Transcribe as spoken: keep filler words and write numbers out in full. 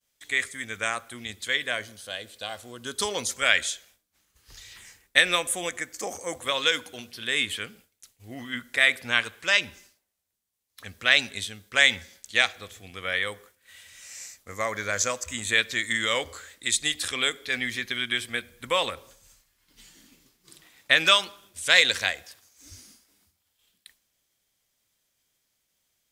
kreeg u inderdaad toen in tweeduizend vijf daarvoor de Tollensprijs. En dan vond ik het toch ook wel leuk om te lezen hoe u kijkt naar het plein. Een plein is een plein. Ja, dat vonden wij ook. We wouden daar Zatkin zetten, u ook. Is niet gelukt en nu zitten we er dus met de ballen. En dan veiligheid.